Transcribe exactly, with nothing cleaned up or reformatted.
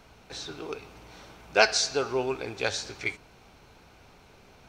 To do it. That's the role and justification.